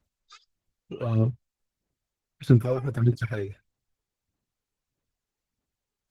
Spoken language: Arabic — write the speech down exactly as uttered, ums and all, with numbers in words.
اه، عشان تعرف ما تعملش حاجه.